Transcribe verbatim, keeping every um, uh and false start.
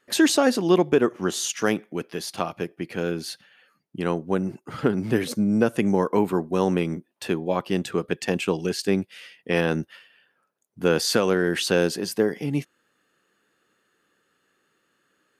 Exercise a little bit of restraint with this topic because, you know, when, when there's nothing more overwhelming to walk into a potential listing and the seller says, "Is there anything